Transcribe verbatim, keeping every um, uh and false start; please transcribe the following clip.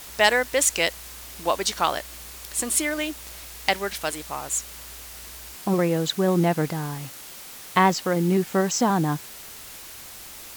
better biscuit, what would you call it? Sincerely, Edward Fuzzypaws. Oreos will never die. As for a new fursona,